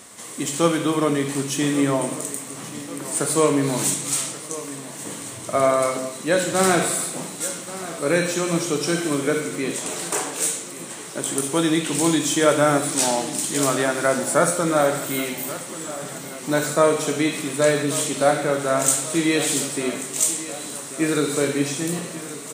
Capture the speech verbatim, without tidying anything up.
i što bi Dubrovnik učinio sa svojom imovinom. Ja ću danas reći ono što očekujem od gradskih vijeća. Znači, gospodin Niko Bulić i ja danas smo imali jedan radni sastanak i naš stav će biti zajednički takav da svi vijećnici izraze svoje mišljenje,